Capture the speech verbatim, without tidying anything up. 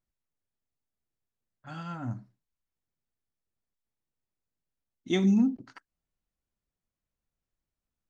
Ah, eu nunca.